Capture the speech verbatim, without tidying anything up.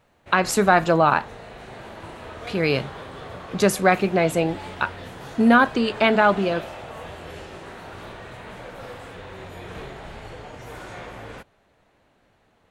I've survived a lot. Period. Just recognizing, uh, not the and I'll be okay.